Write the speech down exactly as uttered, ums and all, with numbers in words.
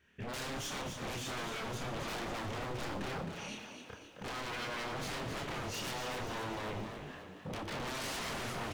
Et là, nous sommes sur les choses, nous sommes dans les environnements, nous sommes très conscients de comment